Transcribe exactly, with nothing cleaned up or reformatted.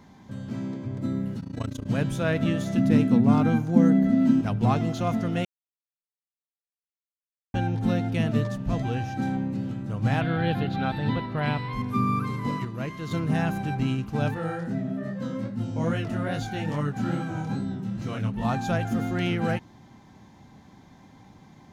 Once a website used to take a lot of work. Now blogging software makes and click and it's published. No matter if it's nothing but crap. What you write doesn't have to be clever or interesting or true. Join a blog site for free right